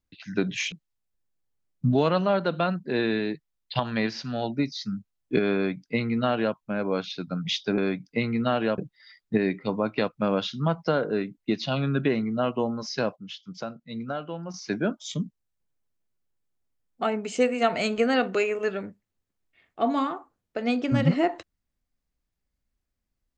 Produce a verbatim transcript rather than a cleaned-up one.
şekilde düşün. Bu aralarda ben e, tam mevsim olduğu için e, enginar yapmaya başladım. İşte e, enginar yap, e, kabak yapmaya başladım. Hatta e, geçen gün de bir enginar dolması yapmıştım. Sen enginar dolması seviyor musun? Ay bir şey diyeceğim. Enginar'a bayılırım. Ama ben Hı enginarı hı. hep